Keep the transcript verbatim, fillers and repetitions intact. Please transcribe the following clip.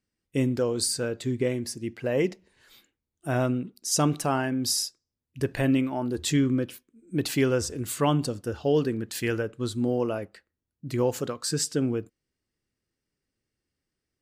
in those uh, two games that he played. Um, sometimes, depending on the two mid- midfielders in front of the holding midfielder, it was more like the orthodox system with